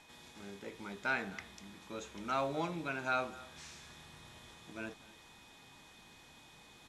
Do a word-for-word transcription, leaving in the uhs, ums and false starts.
I'm gonna take my time, because from now on I'm gonna have I'm gonna